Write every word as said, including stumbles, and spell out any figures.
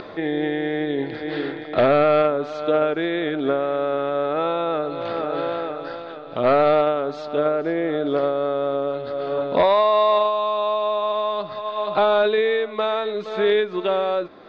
asqarilan asqarilan oh aliman siz